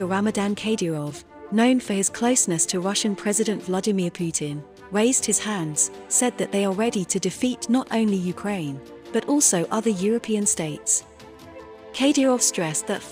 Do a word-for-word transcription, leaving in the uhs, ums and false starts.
Ramadan Kadyrov, known for his closeness to Russian President Vladimir Putin, raised his hands, said that they are ready to defeat not only Ukraine, but also other European states. Kadyrov stressed that